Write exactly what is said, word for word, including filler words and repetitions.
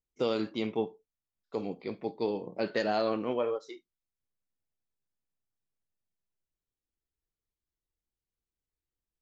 todo el tiempo como que un poco alterado, ¿no? O algo así.